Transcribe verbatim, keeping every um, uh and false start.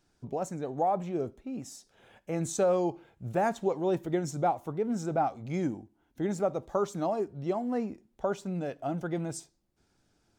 blessings. It robs you of peace. And so that's what really forgiveness is about. Forgiveness is about you. Forgiveness is about the person. The only, the only person that unforgiveness